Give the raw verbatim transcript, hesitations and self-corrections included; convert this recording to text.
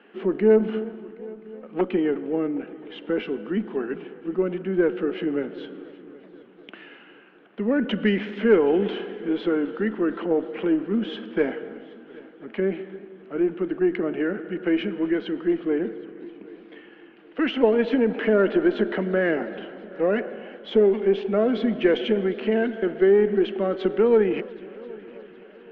Forgive, looking at one special Greek word, we're going to do that for a few minutes. The word to be filled is a Greek word called plerousthe. Okay? I didn't put the Greek on here. Be patient. We'll get some Greek later. First of all, it's an imperative. It's a command. All right? So it's not a suggestion. We can't evade responsibility.